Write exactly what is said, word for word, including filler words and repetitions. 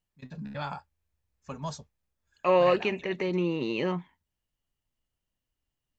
mientras nevaba. Fue hermoso. Fue Oh, qué agradable. entretenido.